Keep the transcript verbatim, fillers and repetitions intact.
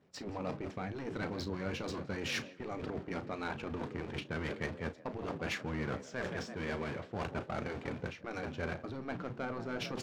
című alapítvány létrehozója, és azóta is filantrópia tanácsadóként is tevékenykedik. A Budapest folyóirat szerkesztője vagy, a Fortepán önkéntes menedzsere. Az önmeghatározáshoz